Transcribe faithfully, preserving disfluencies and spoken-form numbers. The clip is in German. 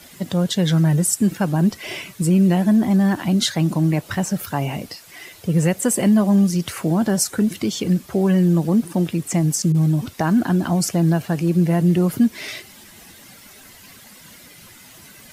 Der Deutsche Journalistenverband sehen darin eine Einschränkung der Pressefreiheit. Die Gesetzesänderung sieht vor, dass künftig in Polen Rundfunklizenzen nur noch dann an Ausländer vergeben werden dürfen,